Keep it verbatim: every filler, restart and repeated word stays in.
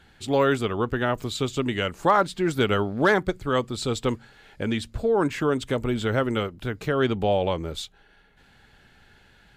lawyers that are ripping off the system. You got fraudsters that are rampant throughout the system, and these poor insurance companies are having to, to carry the ball on this.